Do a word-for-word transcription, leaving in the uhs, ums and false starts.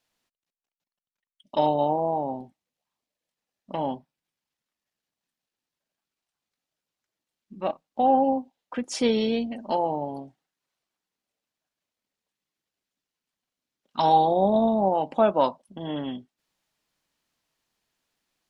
어, 어, 뭐, 어, 그치, 어, 어, 펄벅, 음,